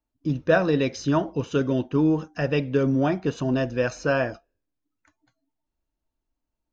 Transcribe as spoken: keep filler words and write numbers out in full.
Il perd l'élection au second tour avec de moins que son adversaire.